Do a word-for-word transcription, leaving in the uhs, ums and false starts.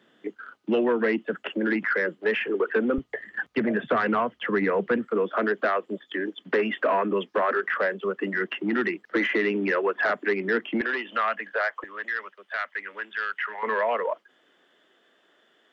lower rates of community transmission within them, giving the sign-off to reopen for those one hundred thousand students based on those broader trends within your community. Appreciating, you know, what's happening in your community is not exactly linear with what's happening in Windsor, Toronto, or Ottawa.